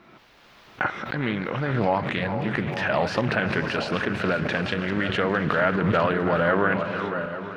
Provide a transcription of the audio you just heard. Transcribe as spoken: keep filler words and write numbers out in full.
I mean, when they walk in, you can tell. Sometimes they're just looking for that attention. You reach over and grab their belly or whatever, and